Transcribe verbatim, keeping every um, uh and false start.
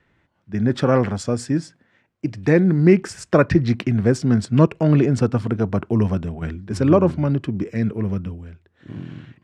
the natural resources. It then makes strategic investments, not only in South Africa, but all over the world. There's a lot of money to be earned all over the world. Mm.